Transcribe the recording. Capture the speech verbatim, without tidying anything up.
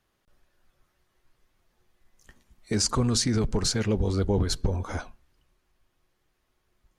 Es conocido por ser la voz de Bob Esponja.